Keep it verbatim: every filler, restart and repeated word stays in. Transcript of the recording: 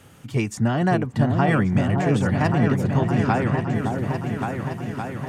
Kate's nine out of ten hiring managers are having difficulty hiring.